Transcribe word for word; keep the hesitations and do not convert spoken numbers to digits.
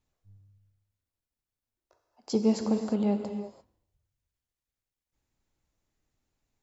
а тебе сколько лет